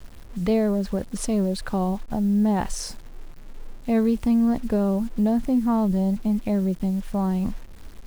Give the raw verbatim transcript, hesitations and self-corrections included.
There was what the sailors call a mess. Everything let go, nothing hauled in, and everything flying.